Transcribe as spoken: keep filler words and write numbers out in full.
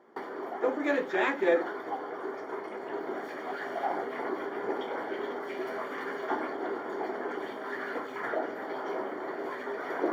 Don't forget a jacket.